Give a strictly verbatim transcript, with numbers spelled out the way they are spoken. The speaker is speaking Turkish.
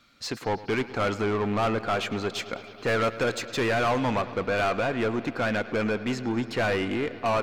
folklorik tarzda yorumlarla karşımıza çıkar. Tevrat'ta açıkça yer almamakla beraber Yahudi kaynaklarında biz bu hikayeyi